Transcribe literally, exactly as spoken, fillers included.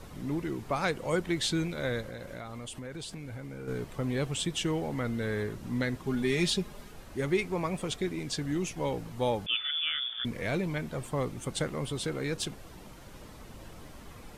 Nu er det jo bare et øjeblik siden, at Anders Matthesen han havde premiere på sit show, og man, man kunne læse, jeg ved ikke hvor mange forskellige interviews, hvor, hvor en ærlig mand, der for, fortalte om sig selv, og jeg til